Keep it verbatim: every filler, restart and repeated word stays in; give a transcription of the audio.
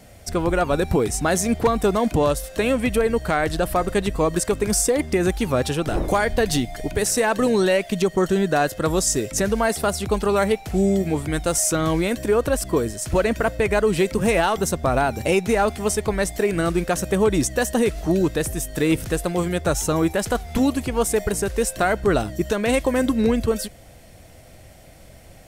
que eu vou gravar depois. Mas enquanto eu não posto, tem um vídeo aí no card da fábrica de cobres que eu tenho certeza que vai te ajudar. Quarta dica: o P C abre um leque de oportunidades para você, sendo mais fácil de controlar recuo, movimentação e entre outras coisas. Porém, para pegar o jeito real dessa parada, é ideal que você comece treinando em caça terrorista. Testa recuo, testa strafe, testa movimentação e testa tudo que você precisa testar por lá. E também recomendo muito antes de